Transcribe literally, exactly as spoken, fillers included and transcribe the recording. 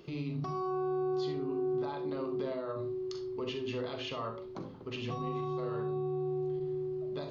E to that note there, which is your F sharp, which is your major third.